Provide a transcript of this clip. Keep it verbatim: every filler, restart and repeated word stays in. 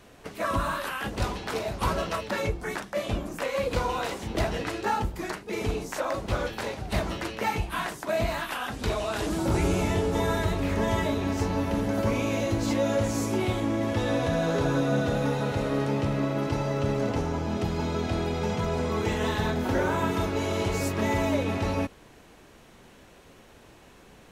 I don't care, all of my favorite things, they're yours. Never knew love could be so perfect. Every day I swear I'm yours. We're not crazy, we're just in love. And I promise, baby.